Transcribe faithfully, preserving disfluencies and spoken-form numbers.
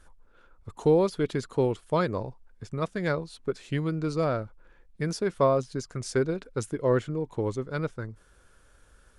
A cause which is called final is nothing else but human desire, insofar as it is considered as the original cause of anything.